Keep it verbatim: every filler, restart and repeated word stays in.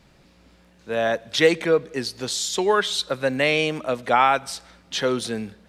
that Jacob is the source of the name of God's chosen